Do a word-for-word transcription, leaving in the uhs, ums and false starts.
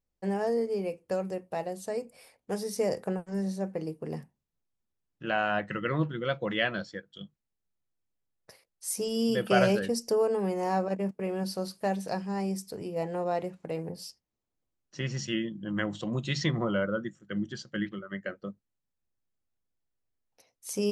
nueva del director de Parasite. No sé si conoces esa película. La, creo que era una película coreana, ¿cierto? De Sí, que de hecho Parasite. estuvo nominada a varios premios Oscars, ajá, y, estu- y ganó varios premios. Sí, sí, sí, me gustó muchísimo, la verdad, disfruté mucho esa película, me encantó.